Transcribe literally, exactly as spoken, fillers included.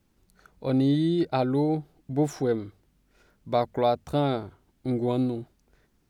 Oni i alo bofuem ba kloa trin ngwanu